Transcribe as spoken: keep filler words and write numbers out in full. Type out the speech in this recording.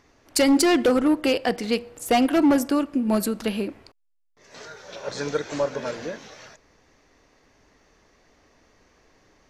चंचल डोहरू के अतिरिक्त सैकड़ों मजदूर मौजूद रहे। हरजिंदर कुमार बनाइए।